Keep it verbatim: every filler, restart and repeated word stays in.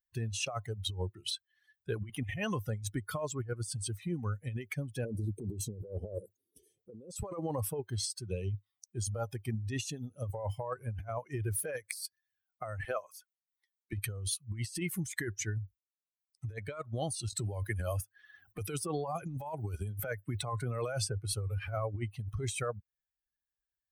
built-in shock absorbers, that we can handle things because we have a sense of humor, and it comes down to the condition of our heart. And that's what I want to focus today, is about the condition of our heart and how it affects our health. Because we see from Scripture that God wants us to walk in health, but there's a lot involved with it. In fact, we talked in our last episode of how we can push our